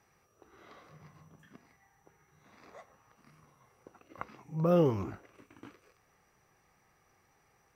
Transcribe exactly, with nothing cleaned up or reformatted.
Boom.